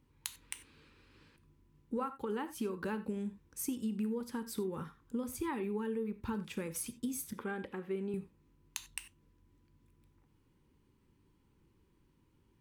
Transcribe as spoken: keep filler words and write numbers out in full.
Wakọ̀ láti Ọ̀gágun sí ibi Water Tower lọ sí àríwá lórí Park Drive sí East Grand Avenue.